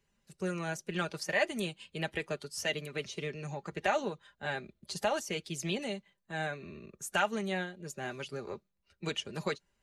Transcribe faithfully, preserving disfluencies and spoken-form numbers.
вплинули на спільноту всередині, і, наприклад, тут в серії венчурного капіталу, е, чи сталося якісь зміни, е, ставлення, не знаю, можливо, будь-що, не хочу